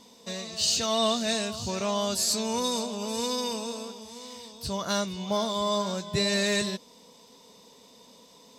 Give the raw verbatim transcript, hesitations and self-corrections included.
شاه خراسان تو اما دل